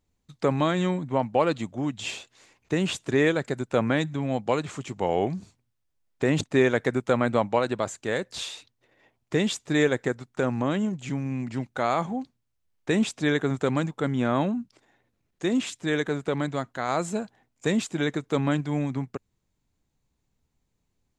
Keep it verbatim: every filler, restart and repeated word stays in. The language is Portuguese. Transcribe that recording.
do tamanho de uma bola de gude. Tem estrela que é do tamanho de uma bola de futebol. Tem estrela que é do tamanho de uma bola de basquete. Tem estrela que é do tamanho de um, de um carro. Tem estrela que é do tamanho do caminhão. Tem estrela que é do tamanho de uma casa. Tem estrela que é do tamanho de um, de um